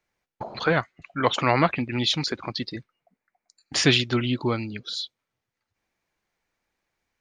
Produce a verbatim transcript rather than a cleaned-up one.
Au contraire, lorsque l'on remarque une diminution de cette quantité, il s'agit d'oligoamnios.